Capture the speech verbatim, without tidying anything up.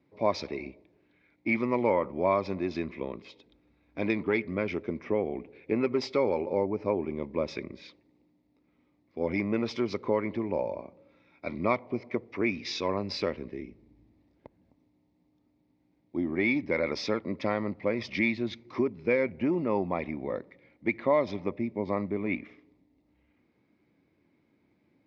paucity, even the Lord was and is influenced, and in great measure controlled, in the bestowal or withholding of blessings. For he ministers according to law, and not with caprice or uncertainty. We read that at a certain time and place Jesus could there do no mighty work because of the people's unbelief.